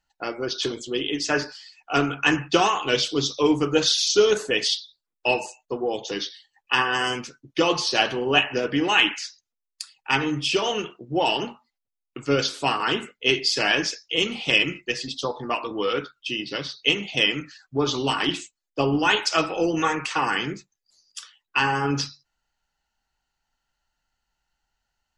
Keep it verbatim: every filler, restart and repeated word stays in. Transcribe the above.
uh, verse two and three, it says, um, and darkness was over the surface of the waters. And God said, let there be light. And in John one, verse five, it says, in him, this is talking about the word, Jesus, in him was life, the light of all mankind, and